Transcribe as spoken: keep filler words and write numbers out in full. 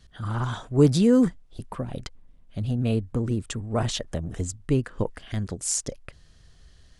"Ah, would you?" he cried, and he made believe to rush at them with his big hook-handled stick.